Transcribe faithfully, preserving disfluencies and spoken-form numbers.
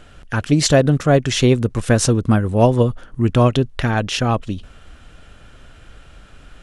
"At least I didn't try to shave the professor with my revolver," retorted Tad sharply.